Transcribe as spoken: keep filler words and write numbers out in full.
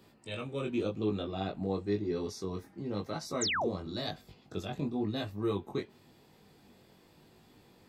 And I'm going to be uploading a lot more videos. So if, you know, if I start going left, because I can go left real quick.